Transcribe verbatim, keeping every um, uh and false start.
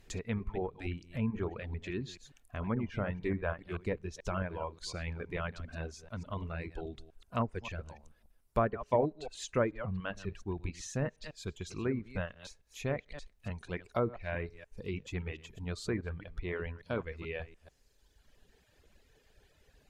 to import the angel images, and when you try and do that, you'll get this dialog saying that the item has an unlabeled alpha channel. By default, straight unmatted will be set, so just leave that checked and click OK for each image, and you'll see them appearing over here.